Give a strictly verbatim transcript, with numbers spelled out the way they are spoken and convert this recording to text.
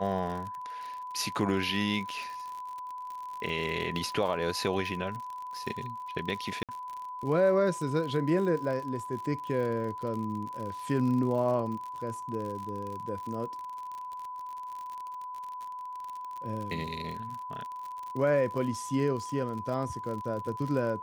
psychologique. Et l'histoire, elle est assez originale. C'est... J'avais bien kiffé. Ouais, ouais, c'est ça. J'aime bien le, la, l'esthétique euh, comme euh, film noir presque de, de Death Note. Euh, et... Ouais. Ouais, et policier aussi en même temps. C'est comme t'as, t'as toute la,